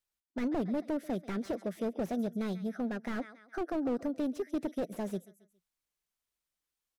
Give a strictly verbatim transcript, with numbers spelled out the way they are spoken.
bán bảy mươi tư phẩy tám triệu cổ phiếu của doanh nghiệp này nhưng không báo cáo, không công bố thông tin trước khi thực hiện giao dịch.